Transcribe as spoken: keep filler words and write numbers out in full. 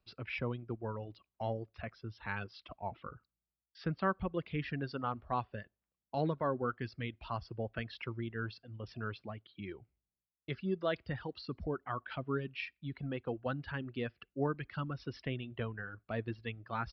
of showing the world all Texas has to offer. Since our publication is a nonprofit, all of our work is made possible thanks to readers and listeners like you. If you'd like to help support our coverage, you can make a one-time gift or become a sustaining donor by visiting glass